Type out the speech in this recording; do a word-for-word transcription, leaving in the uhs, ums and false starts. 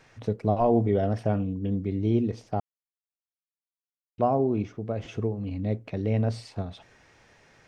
بتطلعوا بيبقى مثلا من بالليل الساعة، يطلعوا يشوفوا بقى الشروق من هناك. كان ليا ناس